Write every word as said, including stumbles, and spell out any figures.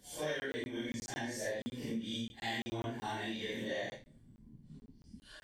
Flair in movie science that you can beat anyone on any given day.